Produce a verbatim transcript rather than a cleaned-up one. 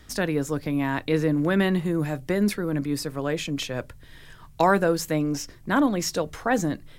study is looking at is in women who have been through an abusive relationship, are those things not only still present,